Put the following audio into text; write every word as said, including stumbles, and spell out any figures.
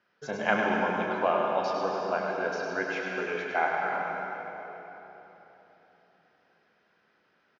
An emblem of the club also reflects this rich British background.